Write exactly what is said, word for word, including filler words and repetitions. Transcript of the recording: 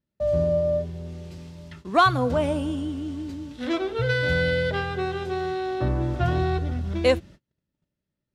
Run away. If